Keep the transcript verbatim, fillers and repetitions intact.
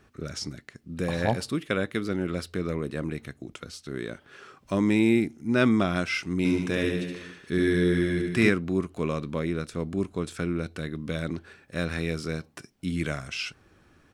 lesznek. De Aha. ezt úgy kell elképzelni, hogy lesz például egy emlékek útvesztője, ami nem más, mint egy ö, térburkolatba, illetve a burkolt felületekben elhelyezett írás.